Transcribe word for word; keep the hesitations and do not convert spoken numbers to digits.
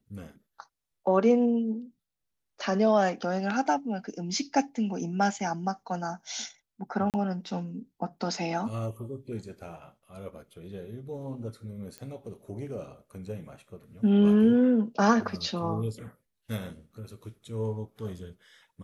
네. 어린 자녀와 여행을 하다 보면 그 음식 같은 거 입맛에 안 맞거나 뭐 그런 거는 좀 어떠세요? 아, 그것도 이제 다 알아봤죠. 이제 일본 같은 경우에 생각보다 고기가 굉장히 맛있거든요. 와규. 음, 아, 아, 그쵸. 그래서, 네. 그래서 그쪽도 이제